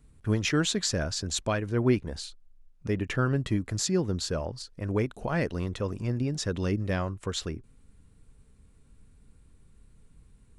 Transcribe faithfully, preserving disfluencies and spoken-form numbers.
To ensure success in spite of their weakness, they determined to conceal themselves and wait quietly until the Indians had lain down for sleep.